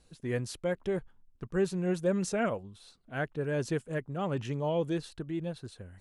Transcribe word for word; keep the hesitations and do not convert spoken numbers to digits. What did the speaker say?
the inspector, the prisoners themselves acted as if acknowledging all this to be necessary.